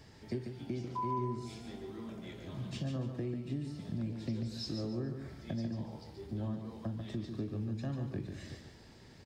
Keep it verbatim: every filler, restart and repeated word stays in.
If it is channel pages, make things slower, and I don't want to click on the channel pages.